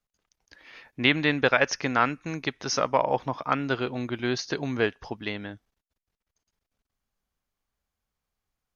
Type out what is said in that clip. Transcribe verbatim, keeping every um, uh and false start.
Neben den bereits genannten gibt es aber auch noch andere ungelöste Umweltprobleme.